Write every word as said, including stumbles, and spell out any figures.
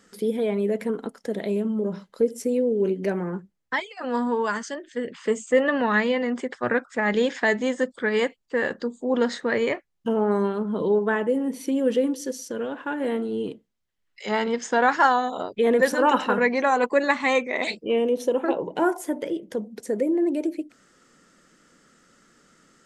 فيها يعني ده كان اكتر ايام مراهقتي والجامعة. ايوه، ما هو عشان في, في السن معين انتي اتفرجتي عليه، فدي ذكريات طفولة شوية. اه وبعدين سي وجيمس الصراحة يعني. يعني بصراحة يعني لازم بصراحة تتفرجي له على كل حاجة يعني. يعني بصراحة اه تصدقي، طب تصدقي ان انا جالي فكرة